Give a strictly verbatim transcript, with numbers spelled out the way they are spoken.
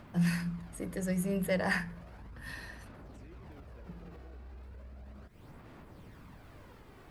Si te soy sincera.